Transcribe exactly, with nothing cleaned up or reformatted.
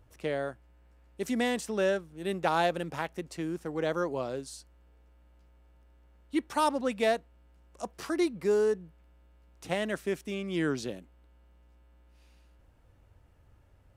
care. If you managed to live, you didn't die of an impacted tooth or whatever it was, you'd probably get a pretty good ten or fifteen years in.